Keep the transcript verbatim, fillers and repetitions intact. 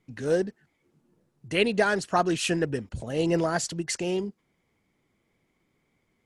good. Danny Dimes probably shouldn't have been playing in last week's game.